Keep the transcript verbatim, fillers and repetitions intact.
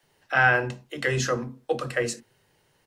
and it goes from uppercase